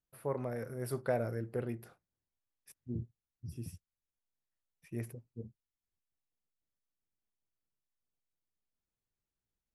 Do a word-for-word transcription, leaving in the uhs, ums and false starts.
forma de, de su cara, del perrito. Sí, sí, sí, sí, está.